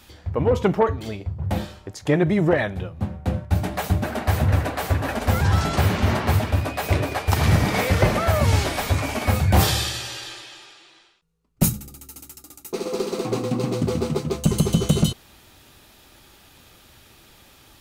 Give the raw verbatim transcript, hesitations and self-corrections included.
But most importantly, it's gonna be random.